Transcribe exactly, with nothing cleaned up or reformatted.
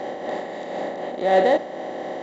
ya then